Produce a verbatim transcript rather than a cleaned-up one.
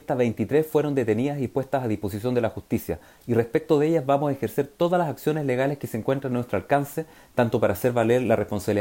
Estas veintitrés fueron detenidas y puestas a disposición de la justicia, y respecto de ellas vamos a ejercer todas las acciones legales que se encuentran a nuestro alcance, tanto para hacer valer la responsabilidad